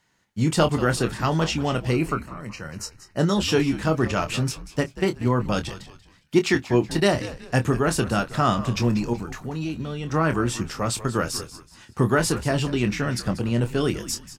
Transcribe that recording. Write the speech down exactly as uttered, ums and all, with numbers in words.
You tell Progressive how much you want to pay for car insurance, and they'll show you coverage options that fit your budget. Get your quote today at Progressive dot com to join the over twenty-eight million drivers who trust Progressive. Progressive Casualty Insurance Company and Affiliates.